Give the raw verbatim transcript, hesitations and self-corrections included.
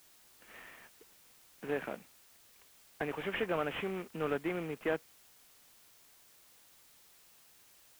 זה אחד. אני חושב שגם אנשים נולדים עם נטיית